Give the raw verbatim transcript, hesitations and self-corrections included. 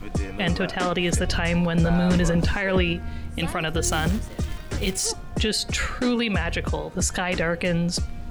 and totality is the time when the moon is entirely in front of the sun. It's just truly magical. The sky darkens,